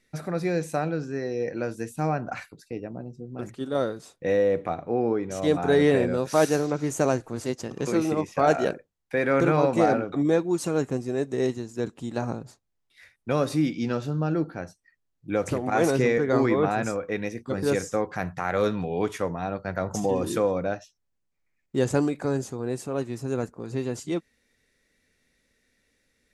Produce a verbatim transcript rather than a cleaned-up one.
más conocidos estaban los de los de esta banda. Ah, ¿cómo es que se llaman esos manes? Alquilados. Epa, uy, no, Siempre mano, vienen, pero. no fallan una fiesta a las cosechas. Uy, Esos sí, no fallan. sabe. Pero Pero para no, qué, a mano. mí me gustan las canciones de ellos, de Alquilados. No, sí, y no son malucas. Lo que Son pasa es buenas, son que, uy, pegajosas. mano, en ese Lo que las- concierto cantaron mucho, mano, cantaron como dos Sí, horas. ya están muy canciones, son las fiestas de las cosechas. Siempre